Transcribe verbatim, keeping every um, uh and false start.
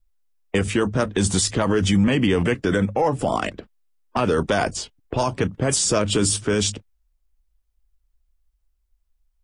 If your pet is discovered, you may be evicted and or fined. Other pets, pocket pets such as fish,